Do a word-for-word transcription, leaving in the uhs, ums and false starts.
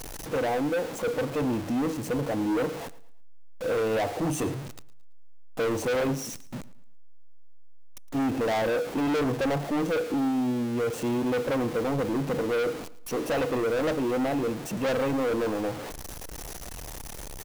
esperando fue porque mi tío sí se lo cambió eh, acuse. Entonces, y claro, y le gusta más acuse, y yo sí le pregunté con Carlito, porque o sea, le escribieron el apellido mal y él sí ya reino de no, no, no.